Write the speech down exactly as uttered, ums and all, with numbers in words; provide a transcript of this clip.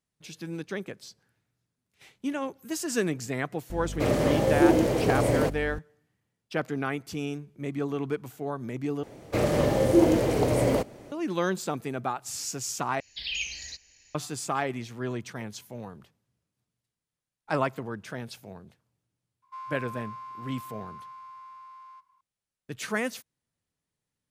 interested in the trinkets. You know, this is an example for us. We can read that chapter there, chapter nineteen, maybe a little bit before, maybe a little. Really learn something about society, how society's really transformed. I like the word transformed better than reformed. The transformation